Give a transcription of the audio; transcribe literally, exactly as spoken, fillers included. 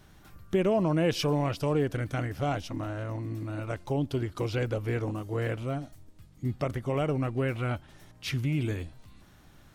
Però non è solo una storia di trent'anni fa, insomma, è un racconto di cos'è davvero una guerra, in particolare una guerra civile.